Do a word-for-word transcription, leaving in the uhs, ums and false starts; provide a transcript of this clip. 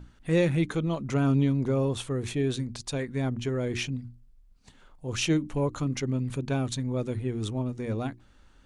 Here he could not drown young girls for refusing to take the abjuration, or shoot poor countrymen for doubting whether he was one of the elect.